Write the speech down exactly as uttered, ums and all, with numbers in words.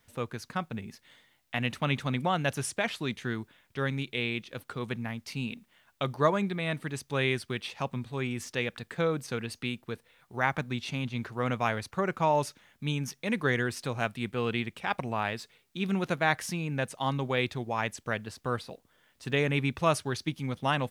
focused companies. And in twenty twenty-one, that's especially true during the age of covid nineteen. A growing demand for displays which help employees stay up to code, so to speak, with rapidly changing coronavirus protocols means integrators still have the ability to capitalize, even with a vaccine that's on the way to widespread dispersal. Today on A V Plus, we're speaking with Lionel